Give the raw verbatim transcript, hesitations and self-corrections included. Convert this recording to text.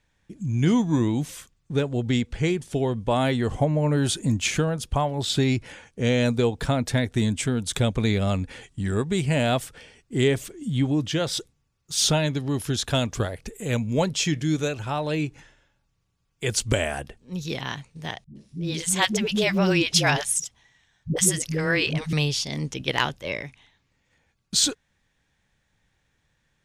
new roof that will be paid for by your homeowner's insurance policy, and they'll contact the insurance company on your behalf if you will just sign the roofer's contract. And once you do that, Holly, it's bad. Yeah, that you just have to be careful who you trust. This is great information to get out there. So,